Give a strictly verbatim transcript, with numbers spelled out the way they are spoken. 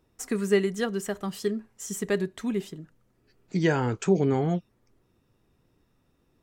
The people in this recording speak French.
ce que vous allez dire de certains films, si c'est pas de tous les films. Il y a un tournant